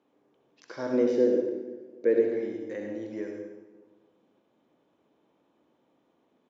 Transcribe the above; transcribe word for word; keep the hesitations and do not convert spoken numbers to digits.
Carnation Pedigree and Nivea